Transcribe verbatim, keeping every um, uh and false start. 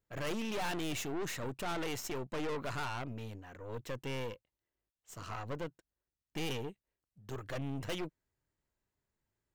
रैल्यानेषु शौचालयस्य उपयोगः मे न रोचते, सः अवदत्। ते दुर्गन्धयुक्ताः।